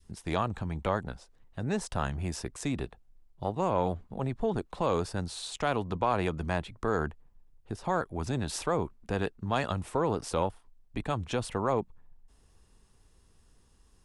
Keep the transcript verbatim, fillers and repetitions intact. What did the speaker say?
It's the oncoming darkness, and this time he succeeded. Although, when he pulled it close and straddled the body of the magic bird, his heart was in his throat that it might unfurl itself, become just a rope,